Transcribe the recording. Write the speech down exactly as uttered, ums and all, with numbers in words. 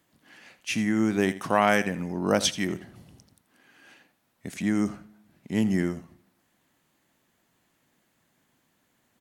To you they cried and were rescued. If you, in you,